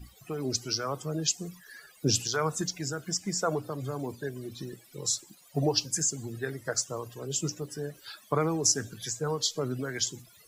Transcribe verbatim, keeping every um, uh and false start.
той унищожава това нещо, унищожава всички записки и само там двама от неговите помощници са го видели как става това нещо, защото се правилно се е притеснявал, че това веднага ще